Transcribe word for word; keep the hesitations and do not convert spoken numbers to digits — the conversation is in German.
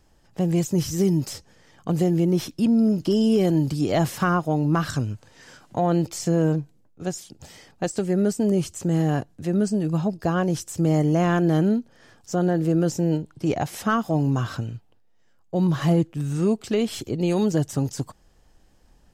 wenn wir es nicht sind und wenn wir nicht im Gehen die Erfahrung machen. Und äh, was, weißt du, wir müssen nichts mehr, wir müssen überhaupt gar nichts mehr lernen, sondern wir müssen die Erfahrung machen, um halt wirklich in die Umsetzung zu kommen.